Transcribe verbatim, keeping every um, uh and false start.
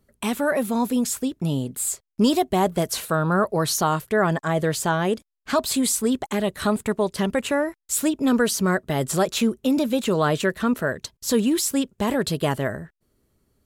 Ever-evolving sleep needs. Need a bed that's firmer or softer on either side? Helps you sleep at a comfortable temperature? Sleep Number Smart Beds let you individualize your comfort, so you sleep better together.